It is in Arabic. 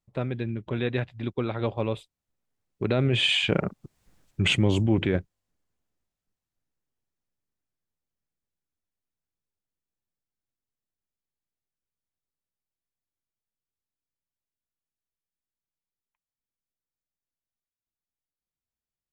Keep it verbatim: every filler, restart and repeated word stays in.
معتمد ان الكليه دي هتديله كل حاجه وخلاص، وده مش مش مظبوط يعني.